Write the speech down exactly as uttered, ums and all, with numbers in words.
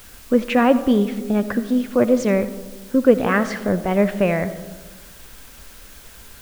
With dried beef and a cookie for dessert, who could ask for better fare?